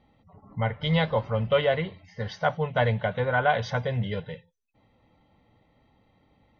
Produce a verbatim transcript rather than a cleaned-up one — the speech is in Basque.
Markinako frontoiari zesta-puntaren katedrala esaten diote.